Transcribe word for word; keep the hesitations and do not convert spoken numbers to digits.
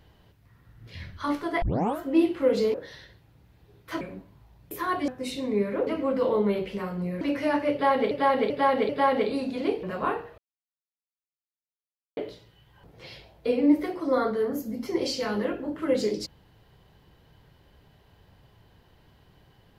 Haftada bir proje. Tabii sadece düşünmüyorum. Burada olmayı planlıyorum. Ve kıyafetlerle, iplerle, iplerle, iplerle ilgili de var. Evimizde kullandığımız bütün eşyaları bu proje için